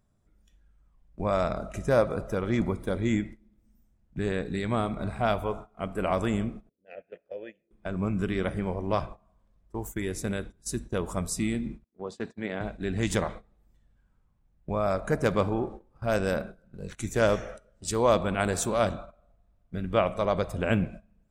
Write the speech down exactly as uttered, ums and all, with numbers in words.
وكتاب الترغيب والترهيب للإمام الحافظ عبد العظيم عبد القوي المنذري رحمه الله، توفي سنة ستة وخمسين وستمائة للهجرة، وكتبه هذا الكتاب جوابا على سؤال من بعض طلبة العلم